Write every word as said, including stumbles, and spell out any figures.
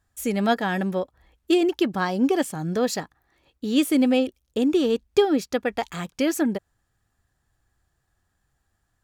Cinema കാണുമ്പോ എനിക്ക് ഭയങ്കര സന്തോഷാ. ഈ സിനിമയിൽ എൻറെ ഏറ്റവും ഇഷ്ടപ്പെട്ട ആക്ടേഴ്സ് ഉണ്ട്.